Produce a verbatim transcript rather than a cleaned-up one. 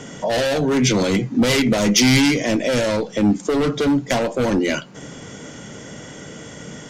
all originally made by G and L in Fullerton, California.